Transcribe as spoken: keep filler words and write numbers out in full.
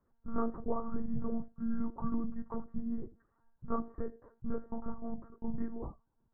vingt-trois résidence Le Clos du Portillet, vingt-sept, neuf cent quarante, Aubevoye